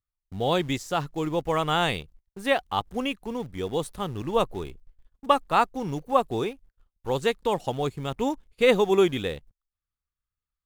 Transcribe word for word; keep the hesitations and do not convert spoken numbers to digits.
মই বিশ্বাস কৰিব পৰা নাই যে আপুনি কোনো ব্যৱস্থা নোলোৱাকৈ বা কাকো নোকোৱাকৈ প্ৰজেক্টৰ সময়সীমাটো শেষ হ'বলৈ দিলে।